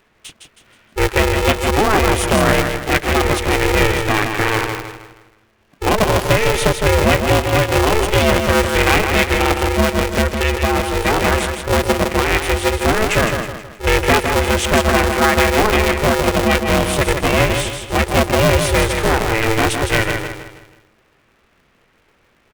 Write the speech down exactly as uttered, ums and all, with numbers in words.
You can explore the story and Compass Communities dot com. All of the things that we went up with hosting on Thursday night, making off with more than thirteen thousand dollars worth of appliances and furniture. The theft was discovered on Friday morning, according to the Whiteville City Police. Whiteville Police is currently investigating.